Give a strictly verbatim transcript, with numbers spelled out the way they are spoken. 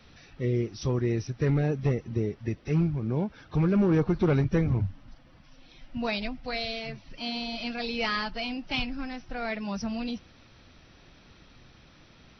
eh, sobre ese tema de, de, de Tenjo, ¿no? ¿Cómo es la movida cultural en Tenjo? Bueno, pues eh, en realidad en Tenjo, nuestro hermoso municipio,